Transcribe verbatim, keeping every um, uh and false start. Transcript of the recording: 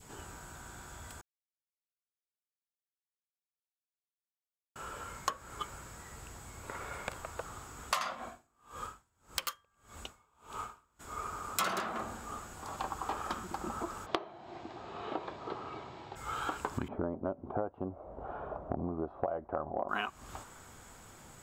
Make sure ain't nothing touching. We'll move this flag terminal around.